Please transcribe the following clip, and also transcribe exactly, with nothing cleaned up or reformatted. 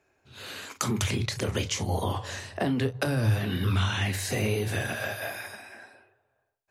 Complete the ritual and earn my favor.